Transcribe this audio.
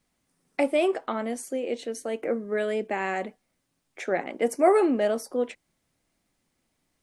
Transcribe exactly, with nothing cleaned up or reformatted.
I think honestly, it's just like a really bad trend. It's more of a middle school